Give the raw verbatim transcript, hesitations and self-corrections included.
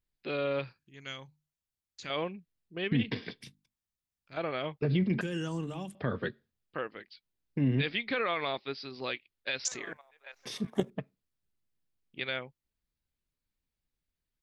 the, you know, tone, maybe? I don't know. If you can cut it on and off, perfect. Perfect. Mm-hmm. If you can cut it on and off, this is like S tier. You know?